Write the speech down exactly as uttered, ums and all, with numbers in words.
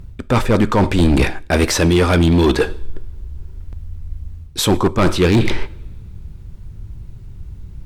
Il part faire du camping avec sa meilleure amie Maude. Son copain Thierry